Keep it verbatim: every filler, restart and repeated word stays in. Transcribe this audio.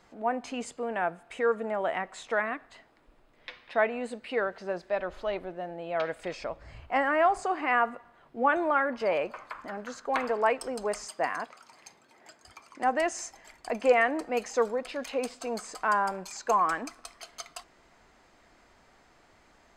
one teaspoon of pure vanilla extract. Try to use a pure because it has better flavor than the artificial. And I also have one large egg, and I'm just going to lightly whisk that. Now this, again, makes a richer tasting um, scone.